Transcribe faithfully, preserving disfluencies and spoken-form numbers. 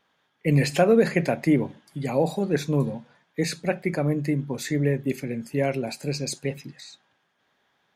En estado vegetativo y a ojo desnudo es prácticamente imposible diferenciar las tres especies.